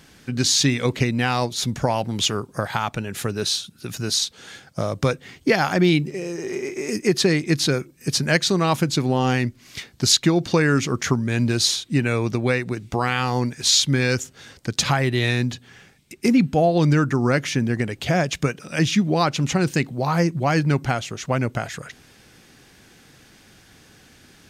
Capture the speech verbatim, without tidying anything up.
to see, okay, now some problems are, are happening for this, for this. Uh, but yeah, I mean, it, it's a, it's a, it's an excellent offensive line. The skill players are tremendous. You know, the way with Brown, Smith, the tight end, any ball in their direction, they're going to catch. But as you watch, I'm trying to think, why, why no pass rush? Why no pass rush?